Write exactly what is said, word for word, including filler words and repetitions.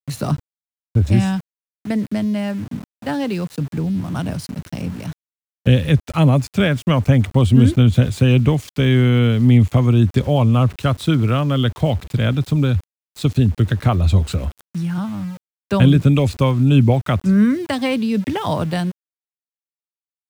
också. Precis. Ja, men, men där är det ju också blommorna då som är trevliga. Ett annat träd som jag tänker på som just mm. nu säger doft är ju min favorit i Alnarp, kratsuran eller kakträdet som det så fint brukar kallas också. Ja. De... En liten doft av nybakat. Mm, där är det ju bladen